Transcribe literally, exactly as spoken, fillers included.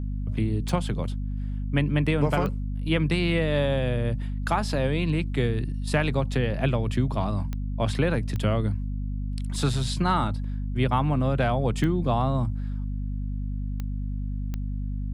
at blive tossegodt. Men, men det er jo Hvorfor? En bal- Jamen, det øh, græs er jo egentlig ikke øh, særlig godt til alt over tyve grader, og slet ikke til tørke. Så så snart vi rammer noget, der er over tyve grader,